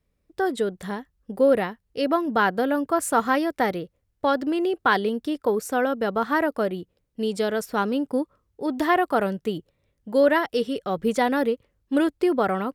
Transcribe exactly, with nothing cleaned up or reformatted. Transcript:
ଯୋଦ୍ଧା, ଗୋରା ଏବଂ ବାଦଲଙ୍କ ସହାୟତାରେ ପଦ୍ମିନୀ ପାଲିଙ୍କି କୌଶଳ ବ୍ୟବହାର କରି ନିଜର ସ୍ୱାମୀଙ୍କୁ ଉଦ୍ଧାର କରନ୍ତି, ଗୋରା ଏହି ଅଭିଯାନରେ ମୃତ୍ୟୁବରଣ